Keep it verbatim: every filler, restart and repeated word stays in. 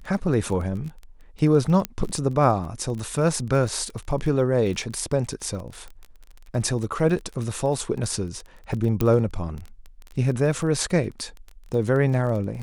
Happily for him, he was not put to the bar till the first burst of popular rage had spent itself, and till the credit of the false witnesses had been blown upon. He had therefore escaped, though very narrowly.